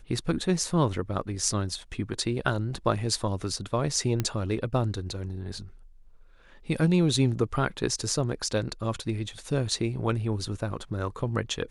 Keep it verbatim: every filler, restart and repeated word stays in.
He spoke to his father about these signs of puberty and, by his father's advice, he entirely abandoned onanism. He only resumed the practice to some extent after the age of thirty, when he was without male comradeship.